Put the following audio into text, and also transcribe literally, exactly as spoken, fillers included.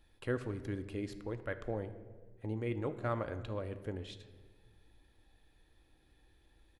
carefully through the case point by point, and he made no comment until I had finished.